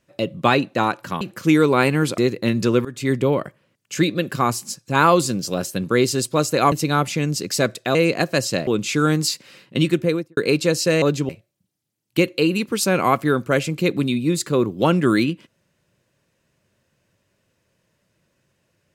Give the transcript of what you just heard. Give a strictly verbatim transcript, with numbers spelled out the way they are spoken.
at Byte dot com. Clear liners and delivered to your door. Treatment costs thousands less than braces, plus they offer financing options, accept L A F S A insurance, and you could pay with your H S A eligible. Get eighty percent off your impression kit when you use code WONDERY.